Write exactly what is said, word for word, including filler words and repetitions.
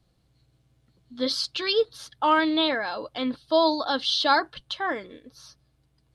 The streets are narrow and full of sharp turns.